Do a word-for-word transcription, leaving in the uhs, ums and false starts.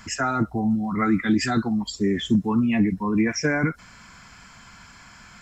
como radicalizada como se suponía que podría ser.